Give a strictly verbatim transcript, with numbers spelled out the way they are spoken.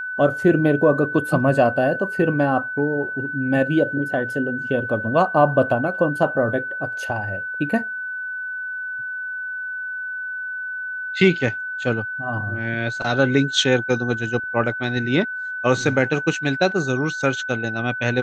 और फिर मेरे को अगर कुछ समझ आता है तो फिर मैं आपको मैं भी अपनी साइड से लिंक शेयर कर दूंगा। आप बताना कौन सा प्रोडक्ट अच्छा है, ठीक है। ठीक है, चलो। हाँ। मैं सारा लिंक शेयर कर दूंगा जो जो प्रोडक्ट मैंने लिए, और उससे बेटर कुछ मिलता है तो जरूर सर्च कर लेना। मैं पहले